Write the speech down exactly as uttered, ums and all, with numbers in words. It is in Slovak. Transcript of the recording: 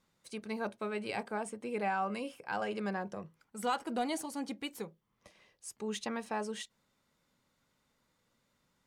vtipných odpovedí ako asi tých reálnych, ale ideme na to. Zlatko, doniesol som ti pizzu. Spúšťame fázu štyri.